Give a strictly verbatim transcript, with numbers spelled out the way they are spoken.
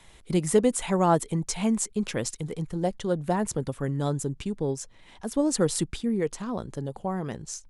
It exhibits Herod's intense interest in the intellectual advancement of her nuns and pupils, as well as her superior talent and acquirements.